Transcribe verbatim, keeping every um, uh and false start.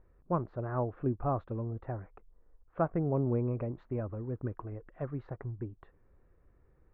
Once an owl flew past along the terrace, flapping one wing against the other rhythmically at every second beat.